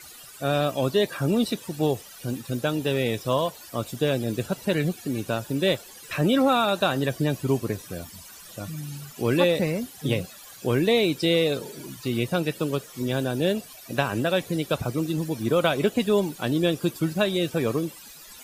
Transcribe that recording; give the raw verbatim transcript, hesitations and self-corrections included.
어, 어제 강훈식 후보 전, 전당대회에서 어, 주자였는데 사퇴를 했습니다. 근데 단일화가 아니라 그냥 드롭을 했어요. 그러니까 음, 원래 사퇴? 예 원래 이제, 이제 예상됐던 것 중에 하나는 나 안 나갈 테니까 박용진 후보 밀어라 이렇게 좀 아니면 그 둘 사이에서 여론